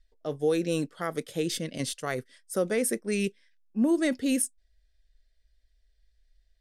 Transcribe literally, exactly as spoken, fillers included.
avoiding provocation and strife. So basically, move in peace.